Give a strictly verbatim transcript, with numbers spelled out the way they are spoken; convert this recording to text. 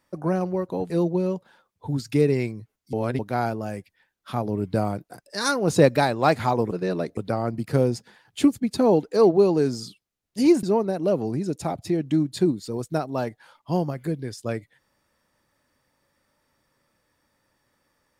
the groundwork over Ill Will, who's getting you know, a guy like Hollow Da Don. I don't want to say a guy like Hollow, but they're like Da Don because, truth be told, Ill Will is he's on that level. He's a top tier dude too. So it's not like, oh my goodness, like